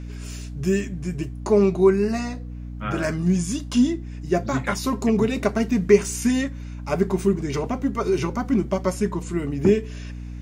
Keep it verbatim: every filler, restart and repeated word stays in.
des, des, des Congolais ah. de la musique qui, il n'y a pas un seul Congolais qui n'a pas été bercé avec Koffi Olomide. J'aurais pas pu, j'aurais pas pu ne pas passer Koffi Olomide.